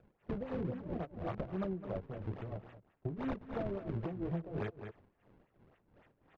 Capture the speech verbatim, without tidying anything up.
아까 할머니도 말씀하셨지만 본인의 시간을 이 정도 생각을